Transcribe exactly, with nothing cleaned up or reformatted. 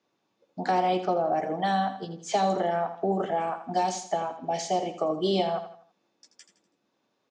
Garaiko babarruna, intxaurra, urra, gazta, baserriko ogia...